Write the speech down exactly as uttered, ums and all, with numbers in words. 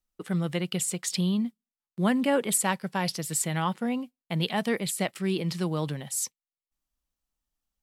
from Leviticus sixteen, one goat is sacrificed as a sin offering, and the other is set free into the wilderness.